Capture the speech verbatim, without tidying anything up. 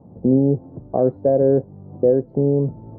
me, our setter, their team.